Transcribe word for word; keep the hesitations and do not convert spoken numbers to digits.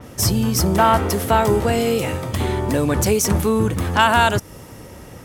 Seas not too far away, no more tasting food. I had a